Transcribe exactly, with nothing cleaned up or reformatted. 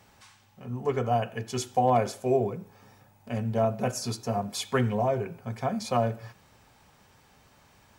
And look at that, it just fires forward, and uh, that's just um, spring loaded. Okay, so